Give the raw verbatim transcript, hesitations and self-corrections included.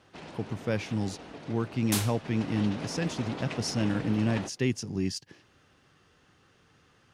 Professionals working and helping in essentially the epicenter in the United States, at least,